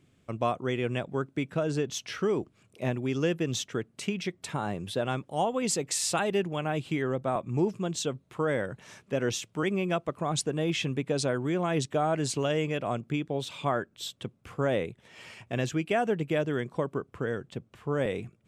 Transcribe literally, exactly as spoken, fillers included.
on Bott Radio Network because it's true. And we live in strategic times, and I'm always excited when I hear about movements of prayer that are springing up across the nation because I realize God is laying it on people's hearts to pray. And as we gather together in corporate prayer to pray,